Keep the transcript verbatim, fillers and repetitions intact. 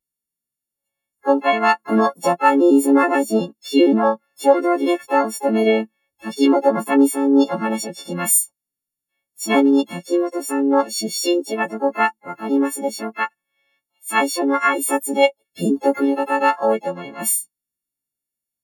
今回はこのジャパニーズマガジン Q の共同ディレクターを務める滝本雅美さんにお話を聞きます。ちなみに滝本さんの出身地はどこかわかりますでしょうか？最初の挨拶でピンとくる方が多いと思います。